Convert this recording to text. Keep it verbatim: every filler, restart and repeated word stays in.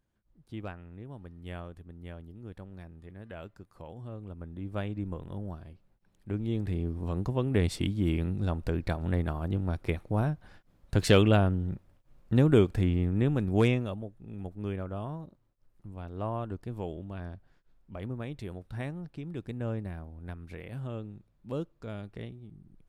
Chi bằng nếu mà mình nhờ thì mình nhờ những người trong ngành thì nó đỡ cực khổ hơn là mình đi vay đi mượn ở ngoài. Đương nhiên thì vẫn có vấn đề sĩ diện, lòng tự trọng này nọ, nhưng mà kẹt quá. Thật sự là nếu được thì nếu mình quen ở một một người nào đó và lo được cái vụ mà bảy mươi mấy triệu một tháng, kiếm được cái nơi nào nằm rẻ hơn, bớt uh, cái